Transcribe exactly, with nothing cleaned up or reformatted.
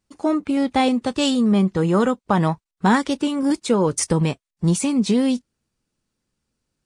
コンピュータエンタテインメントヨーロッパのマーケティング長を務め、にせんじゅういち